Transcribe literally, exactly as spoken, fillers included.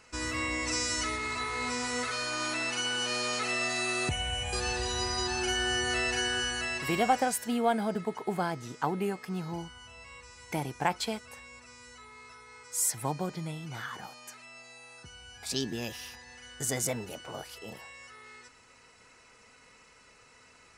Vydavatelství One Hot Book uvádí audioknihu Terry Pratchett Svobodný národ. Příběh ze země plochy.